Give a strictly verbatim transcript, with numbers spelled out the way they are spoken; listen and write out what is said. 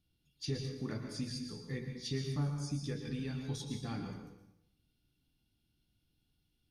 Ĉefkuracisto en ĉefa psikiatria hospitalo.